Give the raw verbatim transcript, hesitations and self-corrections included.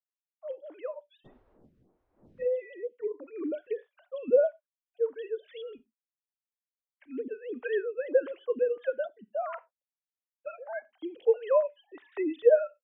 Eu vejo sim. Muitas empresas ainda não souberam se adaptar para que o home office seja